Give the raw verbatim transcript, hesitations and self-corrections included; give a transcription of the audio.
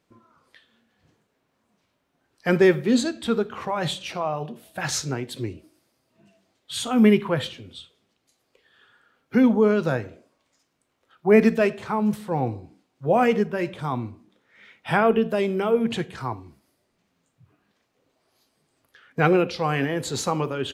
And their visit to the Christ child fascinates me. So many questions. Who were they? Where did they come from? Why did they come? How did they know to come? Now I'm going to try and answer some of those